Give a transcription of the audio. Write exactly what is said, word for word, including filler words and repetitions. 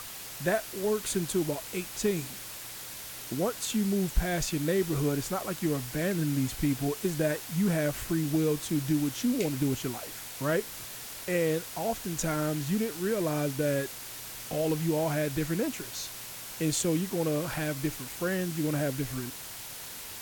That works until about eighteen. Once you move past your neighborhood, it's not like you're abandoning these people. It's that you have free will to do what you want to do with your life, right? And oftentimes you didn't realize that all of you all had different interests. And so you're going to have different friends. You're going to have different